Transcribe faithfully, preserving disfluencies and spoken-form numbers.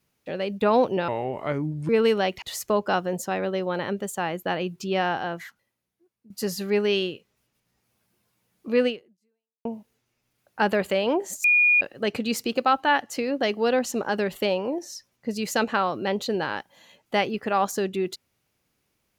or they don't know, I really liked spoke of, and so I really want to emphasize that idea of just really, really other things. Like, could you speak about that too? Like, what are some other things? Because you somehow mentioned that, that you could also do to